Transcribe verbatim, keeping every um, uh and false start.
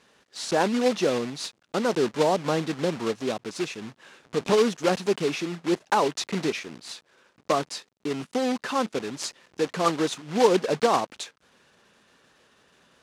Samuel Jones, another broad-minded member of the opposition, proposed ratification without conditions, but in full confidence that Congress would adopt